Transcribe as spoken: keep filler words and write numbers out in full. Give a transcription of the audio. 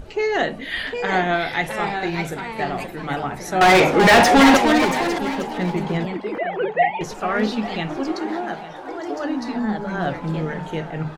Kid. Kid. Uh, I saw uh, things like that all through my life. So I, that's twenty twenty. Can begin as far as you can. What did you love? What did you love when you were a kid? And